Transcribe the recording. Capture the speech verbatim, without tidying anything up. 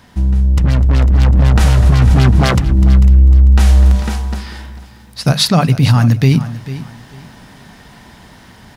So that's slightly behind the beat.